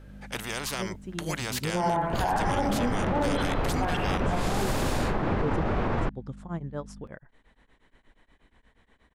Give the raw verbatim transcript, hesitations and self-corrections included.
at vi alle sammen bruger de her skærme rigtig mange timer hver dag på sådan en privat.